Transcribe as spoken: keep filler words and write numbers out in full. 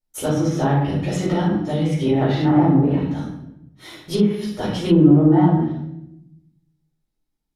Så stark att presidenter riskerar sina ämbeten. Gifta kvinnor och män.